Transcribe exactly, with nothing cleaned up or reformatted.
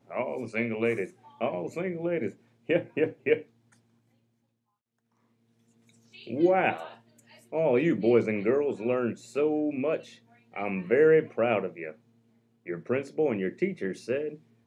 All single ladies. All single ladies. Yeah, yeah, yeah. Wow. All you boys and girls learned so much. I'm very proud of you. Your principal and your teacher said